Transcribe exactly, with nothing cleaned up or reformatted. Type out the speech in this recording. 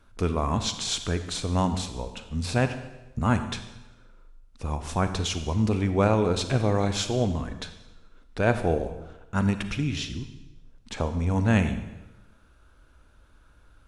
The last spake Sir Launcelot, and said, Knight, thou fightest wonderly well as ever I saw knight. Therefore, an it please you, tell me your name.